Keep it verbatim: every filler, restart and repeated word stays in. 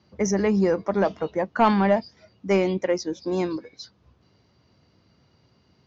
es elegido por la propia Cámara de entre sus miembros.